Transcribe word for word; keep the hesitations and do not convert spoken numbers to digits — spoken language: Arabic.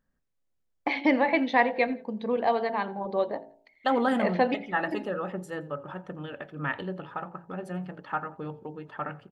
الواحد مش عارف يعمل كنترول ابدا على الموضوع ده. لا والله انا من الاكل على فكره الواحد زاد برضه حتى من غير اكل، مع قله الحركه الواحد زمان كان بيتحرك ويخرج ويتحرك